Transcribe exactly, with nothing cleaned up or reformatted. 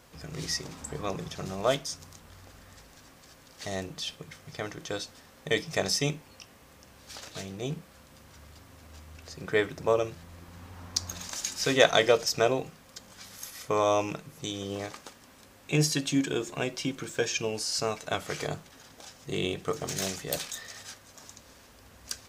You can really see very well. Let me turn on the lights and wait for the camera to adjust. There you can kind of see my name. It's engraved at the bottom. So yeah, I got this medal from the Institute of I T Professionals South Africa, the programming Olympiad.